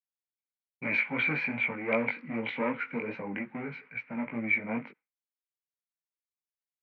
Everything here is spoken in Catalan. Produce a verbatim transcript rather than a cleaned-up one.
Les fosses sensorials i els solcs de les aurícules estan aprovisionats